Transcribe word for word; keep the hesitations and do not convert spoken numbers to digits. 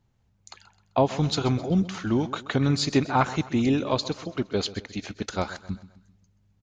Auf unserem Rundflug können Sie den Archipel aus der Vogelperspektive betrachten.